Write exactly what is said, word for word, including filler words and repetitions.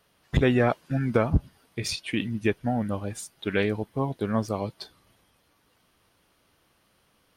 Playa Honda est située immédiatement au nord-est de l'aéroport de Lanzarote.